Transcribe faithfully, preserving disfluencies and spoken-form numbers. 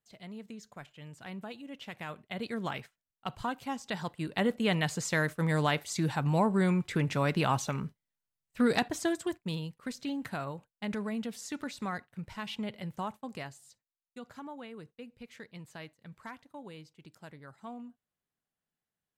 To any of these questions, I invite you to check out Edit Your Life, a podcast to help you edit the unnecessary from your life so you have more room to enjoy the awesome. Through episodes with me, Christine Coe, and a range of super smart, compassionate, and thoughtful guests, you'll come away with big picture insights and practical ways to declutter your home,